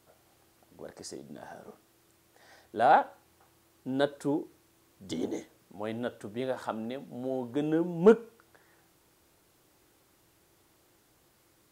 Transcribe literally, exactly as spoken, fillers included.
barke Seydina Haarun la nattu diine mooy nattu bi nga xam ne moo gën a mëg